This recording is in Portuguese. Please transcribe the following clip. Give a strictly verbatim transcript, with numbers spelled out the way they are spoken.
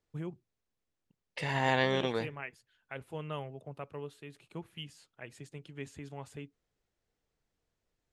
Morreu. Não vou Caramba. dizer mais. Aí ele falou, não, vou contar pra vocês o que que eu fiz. Aí vocês têm que ver se vocês vão aceitar.